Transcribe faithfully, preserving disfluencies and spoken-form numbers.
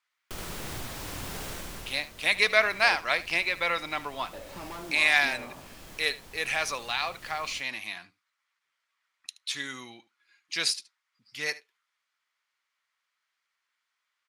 Can't can't get better than that, right? Can't get better than number one. And it it has allowed Kyle Shanahan to just get